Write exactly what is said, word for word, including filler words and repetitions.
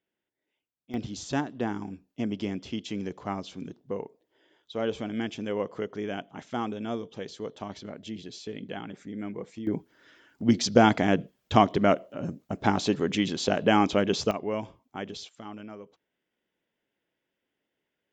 And he sat down and began teaching the crowds from the boat. So I just want to mention there real quickly that I found another place where it talks about Jesus sitting down. If you remember a few weeks back, I had talked about a, a passage where Jesus sat down. So I just thought, well, I just found another place.